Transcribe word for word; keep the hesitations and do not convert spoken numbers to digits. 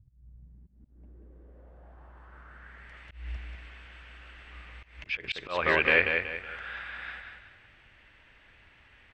Check your spell here today.